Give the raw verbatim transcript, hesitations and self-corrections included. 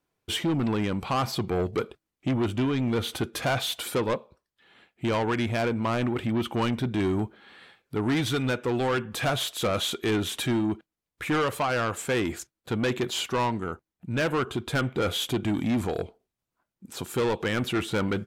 was humanly impossible, but he was doing this to test Philip. He already had in mind what he was going to do. The reason that the Lord tests us is to purify our faith, to make it stronger, never to tempt us to do evil. So Philip answers him,